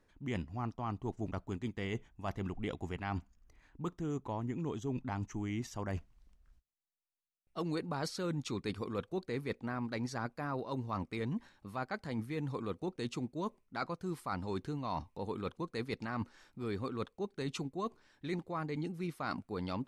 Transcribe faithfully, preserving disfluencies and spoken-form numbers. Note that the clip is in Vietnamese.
biển hoàn toàn thuộc vùng đặc quyền kinh tế và thềm lục địa của Việt Nam. Bức thư có những nội dung đáng chú ý sau đây. Ông Nguyễn Bá Sơn, Chủ tịch Hội luật quốc tế Việt Nam đánh giá cao ông Hoàng Tiến và các thành viên Hội luật quốc tế Trung Quốc đã có thư phản hồi thư ngỏ của Hội luật quốc tế Việt Nam gửi Hội luật quốc tế Trung Quốc liên quan đến những vi phạm của nhóm